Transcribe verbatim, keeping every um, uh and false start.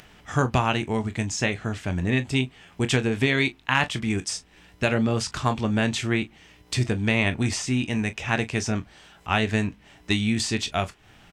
her body, or we can say her femininity, which are the very attributes that are most complementary to the man. We see in the Catechism, Ivan, the usage of